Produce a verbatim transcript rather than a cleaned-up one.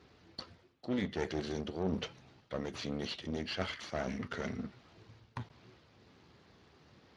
Gullydeckel sind rund, damit sie nicht in den Schacht fallen können.